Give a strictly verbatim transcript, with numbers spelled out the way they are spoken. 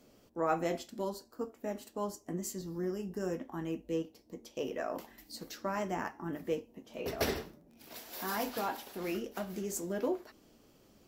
raw vegetables, cooked vegetables, and this is really good on a baked potato. So try that on a baked potato. I got three of these little